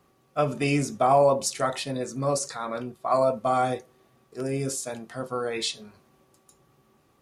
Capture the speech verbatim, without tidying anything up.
Of these, bowel obstruction is most common, followed by ileus and perforation.